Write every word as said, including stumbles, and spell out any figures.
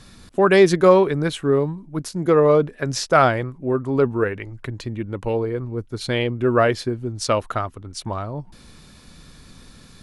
Four days ago, in this room, Wintzingerode and Stein were deliberating, continued Napoleon, with the same derisive and self-confident smile.